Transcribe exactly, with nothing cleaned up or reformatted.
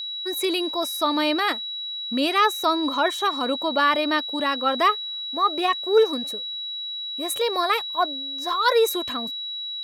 काउन्सिलिङको समयमा मेरा सङ्घर्षहरूको बारेमा कुरा गर्दा म व्याकुल हुन्छु, यसले मलाई अझ रिस उठाउँछ।